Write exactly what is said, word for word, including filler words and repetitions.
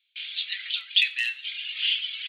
Stickers aren't too bad.